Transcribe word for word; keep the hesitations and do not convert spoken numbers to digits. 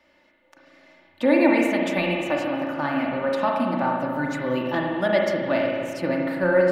During a recent training session with a client, we were talking about the virtually unlimited ways to encourage